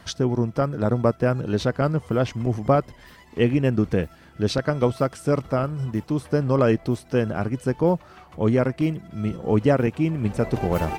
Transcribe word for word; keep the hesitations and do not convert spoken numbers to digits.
Asteburuntan, larun batean, Lesakan flash move bat eginen dute. Lesakan gauzak zertan dituzten, nola dituzten argitzeko, oiarrekin, oiarrekin mintzatuko gara.